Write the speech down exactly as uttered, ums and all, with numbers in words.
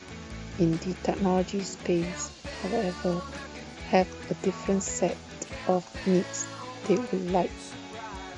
in the technology space, however, have a different set of needs they would like